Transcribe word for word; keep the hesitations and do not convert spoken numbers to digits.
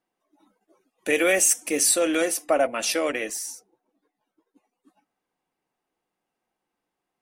pero es que solo es para mayores.